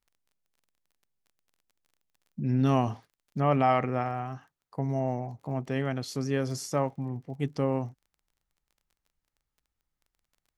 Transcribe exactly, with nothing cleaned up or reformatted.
No, no, la verdad, como, como te digo, en estos días he estado como un poquito,